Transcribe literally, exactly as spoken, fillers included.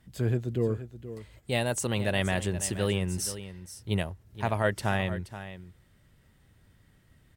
to hit the door. To hit the door. Yeah, and that's something yeah, that that's I imagine that civilians, I imagine civilians, you know, you have know, a hard time, hard time